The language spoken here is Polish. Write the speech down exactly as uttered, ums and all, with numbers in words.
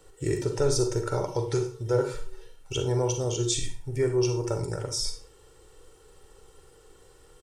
Jej to też zatyka oddech, że nie można żyć wielu żywotami naraz.